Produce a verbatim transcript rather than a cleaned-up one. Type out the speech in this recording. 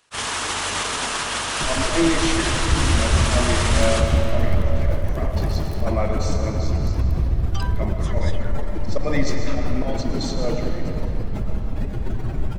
Some of these have multiple surgery.